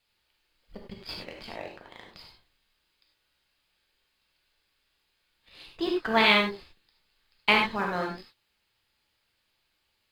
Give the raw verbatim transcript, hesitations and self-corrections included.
the pituitary gland. These glands and hormones